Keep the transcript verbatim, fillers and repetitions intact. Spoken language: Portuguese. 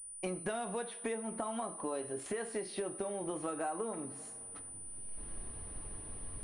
Então eu vou te perguntar uma coisa. Você assistiu o Túmulo dos Vagalumes?